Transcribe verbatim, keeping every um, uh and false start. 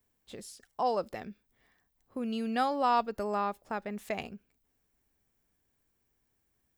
just all of them, who knew no law but the law of Club and Fang.